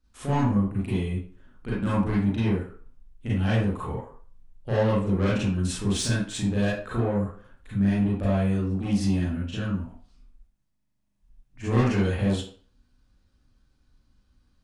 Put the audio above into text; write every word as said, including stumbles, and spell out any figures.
former brigade, but no brigadier in either corps. All of the regiments were sent to that corps commanded by a Louisiana general. Georgia has